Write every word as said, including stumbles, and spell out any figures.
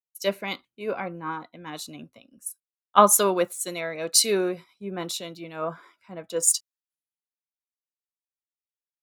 different. You are not imagining things. Also, with scenario two, you mentioned, you know, kind of just